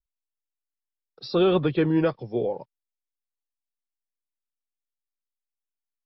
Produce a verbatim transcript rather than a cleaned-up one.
Sɣiɣ-d akamyun aqbur.